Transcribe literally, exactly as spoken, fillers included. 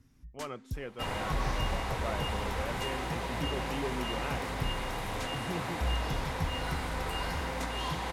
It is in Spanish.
Bueno, sí, tú eres el típico tío millonario.